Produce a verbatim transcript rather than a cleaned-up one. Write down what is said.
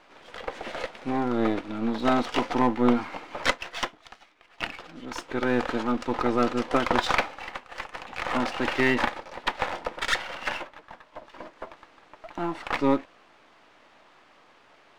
Не видно. Ну зараз спробую розкрити, вам показати також ось такий авто.